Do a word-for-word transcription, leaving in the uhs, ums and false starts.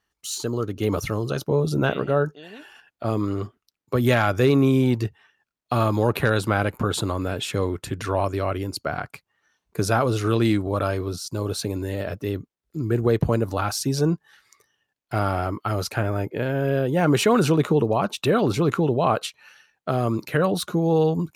similar to Game of Thrones, I suppose, in that mm-hmm. regard. Mm-hmm. Um, but yeah, they need a more charismatic person on that show to draw the audience back, because that was really what I was noticing in the at the midway point of last season. Um, I was kind of like, uh, yeah, Michonne is really cool to watch. Daryl is really cool to watch. Um, Carol's cool.